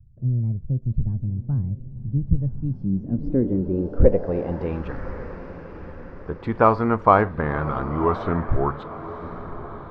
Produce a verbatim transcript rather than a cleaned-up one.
in the United States in two thousand five due to the species of sturgeon being critically endangered. The two thousand five ban on U S imports